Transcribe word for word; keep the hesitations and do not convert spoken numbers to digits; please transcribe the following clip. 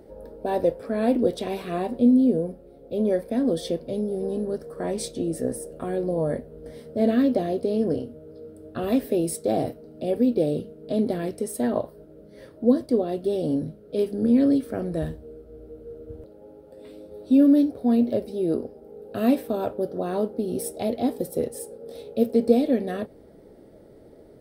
by the pride which I have in you, in your fellowship and union with Christ Jesus, our Lord, that I die daily. I face death every day and die to self. What do I gain if merely from the human point of view I fought with wild beasts at Ephesus? If the dead are not